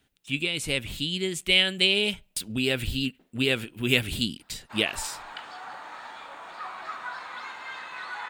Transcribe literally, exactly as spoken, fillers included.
Do you guys have heaters down there? We have heat. We have we have heat. Yes.